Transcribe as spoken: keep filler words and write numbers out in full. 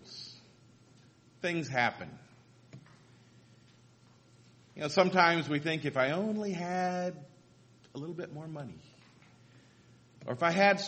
things happen. You know, sometimes we think if I only had a little bit more money, or if I had